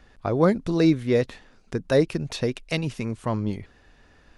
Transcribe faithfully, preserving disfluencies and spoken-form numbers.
I won't believe yet that they can take anything from you.